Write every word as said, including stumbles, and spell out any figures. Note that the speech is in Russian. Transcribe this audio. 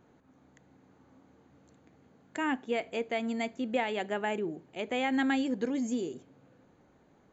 как я это не на тебя я говорю это я на моих друзей